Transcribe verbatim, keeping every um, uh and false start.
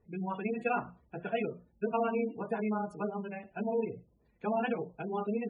بالمواطنين الكرام التخير بالقوانين والتعليمات والأنظمة الموجودة. كما ندعو المواطنين